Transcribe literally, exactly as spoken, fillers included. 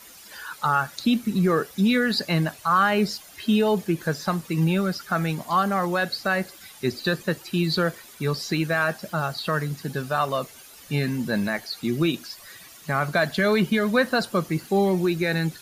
Uh, keep your ears and eyes peeled because something new is coming on our website. It's just a teaser. You'll see that uh, starting to develop in the next few weeks. Now, I've got Joey here with us, but before we get into